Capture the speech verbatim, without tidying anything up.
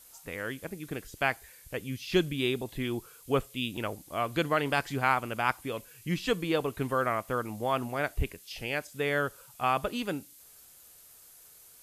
there. I think you can expect that you should be able to, with the, you know, uh, good running backs you have in the backfield, you should be able to convert on a third and one. Why not take a chance there? Uh, but even